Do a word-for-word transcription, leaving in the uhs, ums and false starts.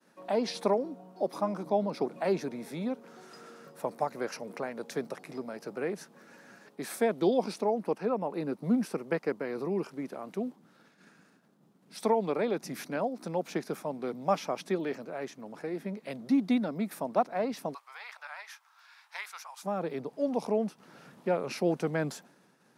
ijsstroom op gang gekomen, een soort ijsrivier van pakweg zo'n kleine twintig kilometer breed. Is ver doorgestroomd tot helemaal in het Münsterbekken bij het Ruhrgebied aan toe. Stroomde relatief snel ten opzichte van de massa stilliggend ijs in de omgeving. En die dynamiek van dat ijs, van dat bewegende ijs, heeft dus als het ware in de ondergrond ja, een soortement